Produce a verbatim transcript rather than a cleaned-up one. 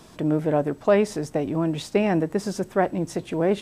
to move it other places, that you understand that this is a threatening situation.